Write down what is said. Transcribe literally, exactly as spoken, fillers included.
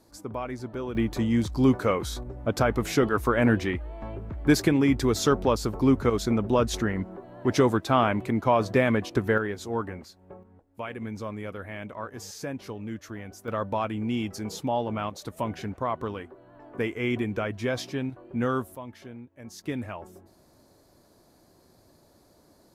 the body's ability to use glucose, a type of sugar, for energy. This can lead to a surplus of glucose in the bloodstream, which over time can cause damage to various organs. Vitamins, on the other hand, are essential nutrients that our body needs in small amounts to function properly. They aid in digestion, nerve function, and skin health.